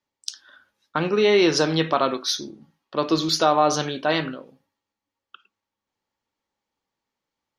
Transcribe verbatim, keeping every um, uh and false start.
Anglie je země paradoxů, proto zůstává zemí tajemnou.